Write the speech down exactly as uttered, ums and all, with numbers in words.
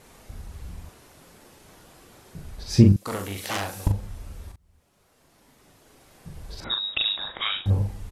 Sincronizado.